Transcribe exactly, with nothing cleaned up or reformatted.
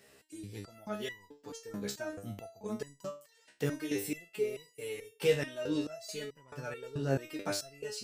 y que como gallego pues tengo que estar un poco contento, tengo que decir que eh, queda en la duda, siempre va a quedar en la duda de qué pasaría si